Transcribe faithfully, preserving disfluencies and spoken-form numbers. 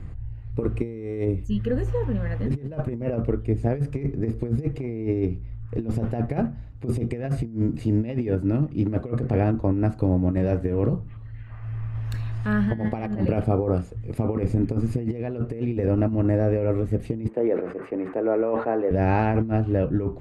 Porque Sí, creo que es la primera sí es la temporada. primera, porque sabes que después de que los ataca, pues se queda sin, sin medios, ¿no? Y me acuerdo que pagaban con unas como monedas de oro, Ajá, como para comprar ándale. favores, favores. Entonces él llega al hotel y le da una moneda de oro al recepcionista y el recepcionista lo aloja, le da armas, lo, lo